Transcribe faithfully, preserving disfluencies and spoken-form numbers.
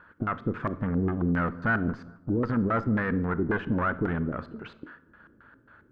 absolutely fucking no sense, wasn't resonating with additional equity investors.